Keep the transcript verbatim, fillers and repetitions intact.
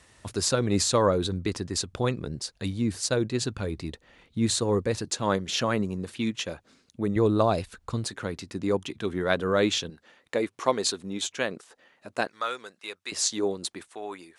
After so many sorrows and bitter disappointments, a youth so dissipated, you saw a better time shining in the future, when your life, consecrated to the object of your adoration, gave promise of new strength. At that moment the abyss yawns before you,